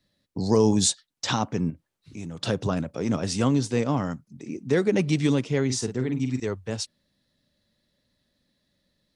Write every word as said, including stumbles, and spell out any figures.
Rose, Toppin, you know, type lineup. You know, as young as they are, they're going to give you, like Harry said, they're going to give you their best